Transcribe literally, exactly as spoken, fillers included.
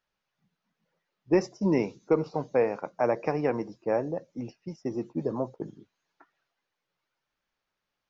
Destiné, comme son père, à la carrière médicale, il fit ses études à Montpellier.